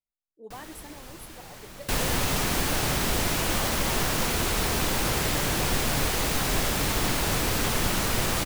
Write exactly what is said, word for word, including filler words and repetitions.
وبعد سنة ونص بقى تبدأي